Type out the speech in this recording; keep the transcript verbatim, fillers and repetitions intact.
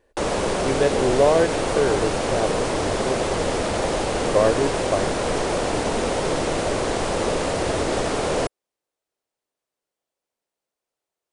You met a large herd of cattle and horses, guarded by